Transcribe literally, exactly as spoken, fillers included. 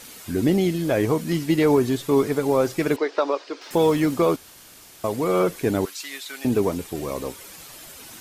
Luminil. I hope this video was useful. If it was, give it a quick thumb up before you go to our work, and I will see you soon in the wonderful world of